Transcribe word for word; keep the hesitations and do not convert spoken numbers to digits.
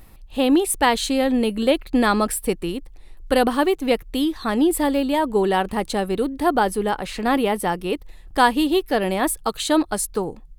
हेमीस्पॅशियल neglect नामक स्थितीत, प्रभावित व्यक्ती हानी झालेल्या गोलार्धाच्या विरुद्ध बाजूला असणाऱ्या जागेत काहीही करण्यास अक्षम असतो.